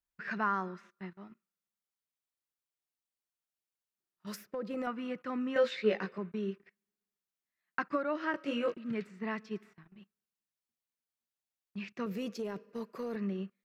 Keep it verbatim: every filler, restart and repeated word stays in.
chválospevom. Hospodinovi je to milšie ako bík, ako rohatý juhnec s raticami. Nech to vidia pokorní